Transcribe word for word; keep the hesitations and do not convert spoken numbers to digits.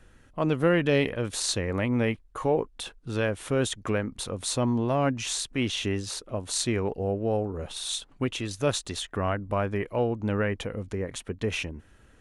On the very day of sailing, they caught their first glimpse of some large species of seal or walrus, which is thus described by the old narrator of the expedition.